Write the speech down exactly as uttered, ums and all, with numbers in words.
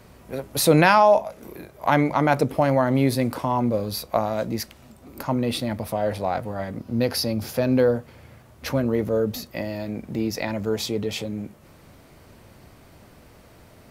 So now I'm, I'm at the point where I'm using combos, uh, these combination amplifiers live, where I'm mixing Fender twin reverbs and these anniversary edition